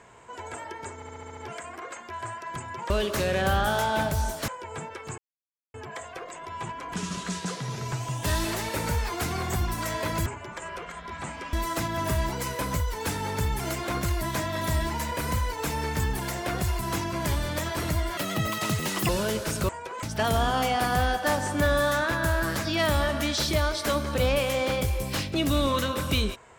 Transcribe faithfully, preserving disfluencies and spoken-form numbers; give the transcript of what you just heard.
बोल कर आस Вставая ото сна, я обещал, что впредь не буду пить.